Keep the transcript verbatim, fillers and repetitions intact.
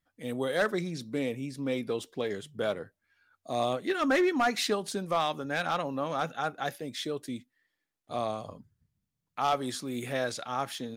And wherever he's been, he's made those players better. Uh, you know, maybe Mike Shilt's involved in that. I don't know. I I, I think Shilty uh, obviously has option